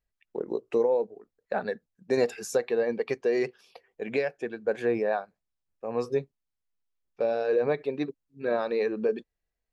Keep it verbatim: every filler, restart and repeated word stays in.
وال- والتراب وال- يعني الدنيا تحسها كده انك انت ايه، رجعت للبرية يعني. فاهم قصدي؟ فالاماكن دي بتكون يعني